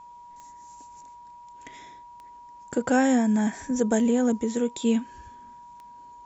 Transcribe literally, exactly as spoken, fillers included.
какая она заболела без руки